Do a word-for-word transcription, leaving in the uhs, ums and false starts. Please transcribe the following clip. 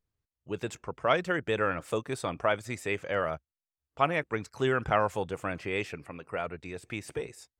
With its proprietary bidder and a focus on privacy-safe era, Pontiac brings clear and powerful differentiation from the crowded D S P space.